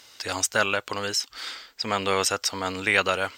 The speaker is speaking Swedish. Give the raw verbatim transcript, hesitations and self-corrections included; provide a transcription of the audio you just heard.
till hans ställe på något vis. Som ändå har sett som en ledare